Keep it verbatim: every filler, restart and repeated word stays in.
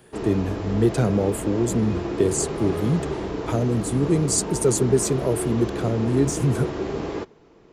Den Metamorphosen des Ovid. Pan und Syrinx ist das so ein bisschen auch wie mit Carl Nielsen